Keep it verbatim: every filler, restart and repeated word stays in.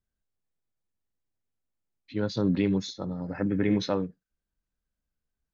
في مثلا بريموس، انا بحب بريموس قوي.